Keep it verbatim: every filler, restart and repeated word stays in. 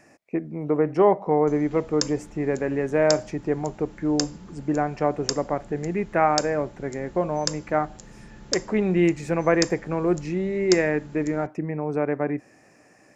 che- dove gioco devi proprio gestire degli eserciti, è molto più sbilanciato sulla parte militare, oltre che economica, e quindi ci sono varie tecnologie, devi un attimino usare vari